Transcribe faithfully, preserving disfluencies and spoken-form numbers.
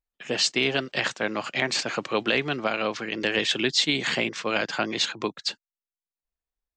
resteren echter nog ernstige problemen waarover in de resolutie geen vooruitgang is geboekt.